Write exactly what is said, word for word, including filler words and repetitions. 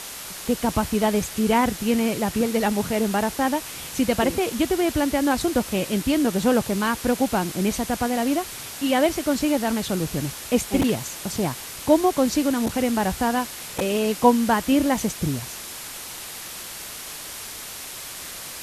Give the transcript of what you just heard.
qué capacidad de estirar tiene la piel de la mujer embarazada. Si te parece, sí. yo te voy planteando asuntos que entiendo que son los que más preocupan en esa etapa de la vida y a ver si consigues darme soluciones. Estrías, sí. o sea, ¿cómo consigue una mujer embarazada eh, combatir las estrías?